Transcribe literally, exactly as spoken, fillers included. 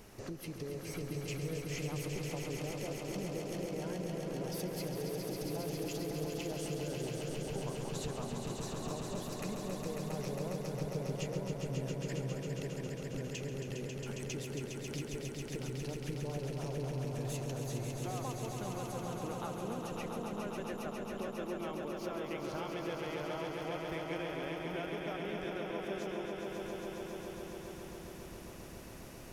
Tutti i versi di ingegneri scienze di facoltà e anni la sezione di larga tecnologia sovrana. Come possiamo scrivere per maggiorare la produzione di finanța privată la universității. Da, a fost învățământul atunci și cum mai vedeți acum toată lumea învăța, examenele erau foarte grele. Mi-aduc aminte de profesorul